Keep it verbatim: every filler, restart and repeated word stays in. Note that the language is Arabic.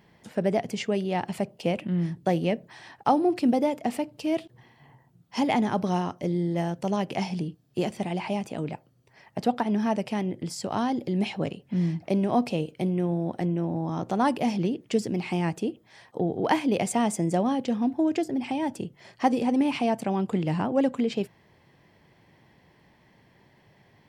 فبدأت شوية أفكر م. طيب، أو ممكن بدأت أفكر هل أنا أبغى الطلاق أهلي يأثر على حياتي أو لا. أتوقع أنه هذا كان السؤال المحوري، م. أنه أوكي أنه, أنه طلاق أهلي جزء من حياتي، وأهلي أساساً زواجهم هو جزء من حياتي. هذه هذه ما هي حياة روان كلها ولا كل شيء.